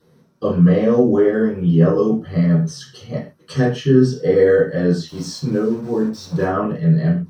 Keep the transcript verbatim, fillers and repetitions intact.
A male wearing yellow pants ca- catches air as he snowboards down an empty